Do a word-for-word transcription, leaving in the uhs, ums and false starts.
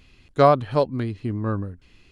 "God help me," he murmured.